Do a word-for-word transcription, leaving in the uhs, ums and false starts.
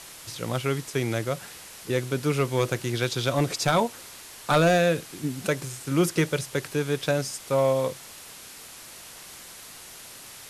że masz robić co innego. I jakby dużo było takich rzeczy, że on chciał, ale tak z ludzkiej perspektywy często